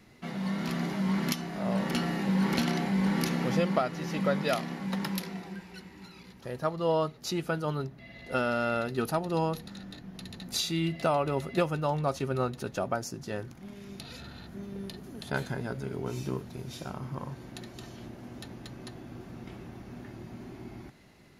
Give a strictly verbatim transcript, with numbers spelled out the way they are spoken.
我先把机器关掉。OK， 差不多七分钟的，呃，有差不多七到六分六分钟到七分钟的搅拌时间。现在看一下这个温度，等一下哈。